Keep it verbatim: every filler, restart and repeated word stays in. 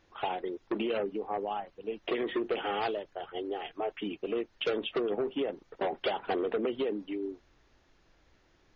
ခါရီပဒီယောယူဟာဝိုင်ကလေးကင်းစုတဟာလည်းကဟညိုင်မပြီကလေး transfer ဟိုဟီယန်ပေါ့ကြာခံတယ်မယန်ယူ